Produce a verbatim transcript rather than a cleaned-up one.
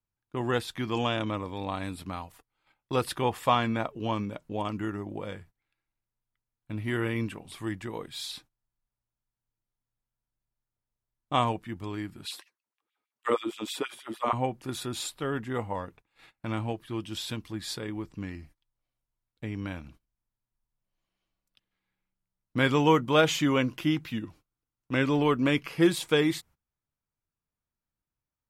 Go rescue the lamb out of the lion's mouth. Let's go find that one that wandered away and hear angels rejoice. I hope you believe this. Brothers and sisters, I hope this has stirred your heart, and I hope you'll just simply say with me, Amen. May the Lord bless you and keep you. May the Lord make his face